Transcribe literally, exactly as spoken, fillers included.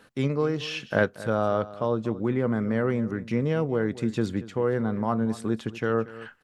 English at uh, College of William and Mary in Virginia, where he teaches Victorian and modernist literature